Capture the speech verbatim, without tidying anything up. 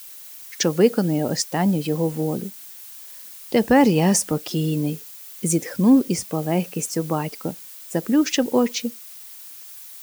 що виконує останню його волю. Тепер я спокійний, зітхнув із полегкістю батько, заплющив очі.